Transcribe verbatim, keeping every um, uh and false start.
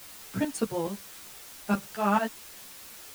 principle of God